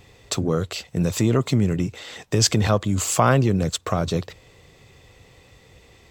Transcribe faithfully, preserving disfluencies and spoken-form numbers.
to work in the theater community. This can help you find your next project.